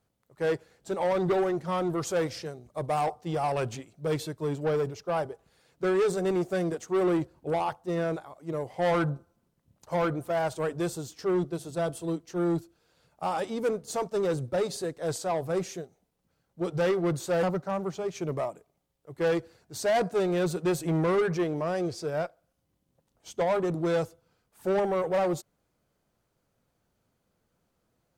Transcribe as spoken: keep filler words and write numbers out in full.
Okay? It's an ongoing conversation about theology, basically is the way they describe it. There isn't anything that's really locked in, you know, hard, hard and fast, right? This is truth, this is absolute truth. Uh, even something as basic as salvation, what they would say, have a conversation about it. Okay? The sad thing is that this emerging mindset started with former, what I would say,